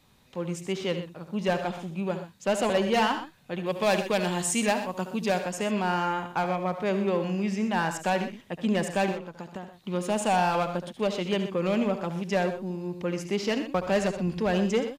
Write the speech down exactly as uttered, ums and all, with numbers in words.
police station, akakuja akafugiwa. Sasa raia walikuwa walikuwa na hasira, wakakuja wakasema awape huyo mwizi na askari, lakini askari wakakataa. Ndio sasa wakachukua sheria mikononi, wakavuja huku police station, wakaweza kumtoa nje.